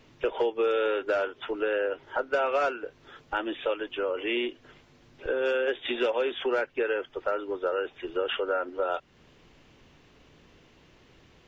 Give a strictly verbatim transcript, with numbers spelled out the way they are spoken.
که خب در طول حداقل همین سال جاری استیضاح‌های صورت گرفت و از وزرا استیضاح شدند و